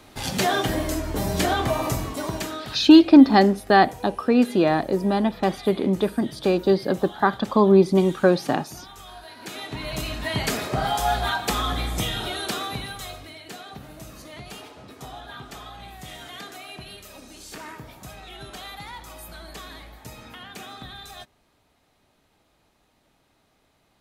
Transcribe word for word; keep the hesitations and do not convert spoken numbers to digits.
She contends that acrasia is manifested in different stages of the practical reasoning process.